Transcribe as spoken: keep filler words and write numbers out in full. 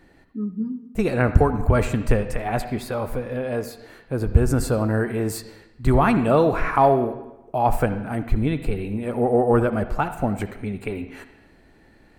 Mm-hmm. I think an important question to, to ask yourself as as a business owner is, do I know how often I'm communicating or, or, or that my platforms are communicating?